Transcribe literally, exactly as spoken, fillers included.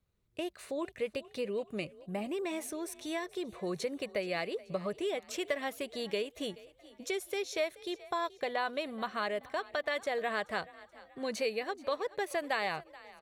एक food critic के रूप में, मैंने महसूस किया कि भोजन की तैयारी बहुत ही अच्छी तरह से की गई थी, जिससे शेफ की पाक कला में महारत का पता चल रहा था। मुझे यह बहुत पसंद आया।